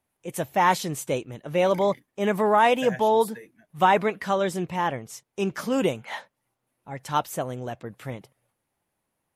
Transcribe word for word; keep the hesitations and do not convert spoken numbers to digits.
It's a fashion statement, available in a variety fashion of bold, statement. vibrant colors and patterns, including our top-selling leopard print.